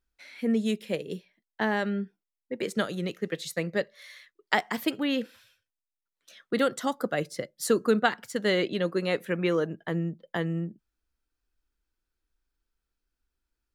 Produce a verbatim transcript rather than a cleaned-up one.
in the U K, um, maybe it's not a uniquely British thing, but I, I think we we don't talk about it. So going back to the, you know, going out for a meal and and and